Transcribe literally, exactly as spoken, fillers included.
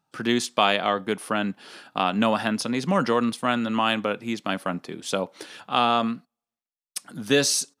produced by our good friend uh, Noah Henson. He's more Jordan's friend than mine, but he's my friend too. So um, this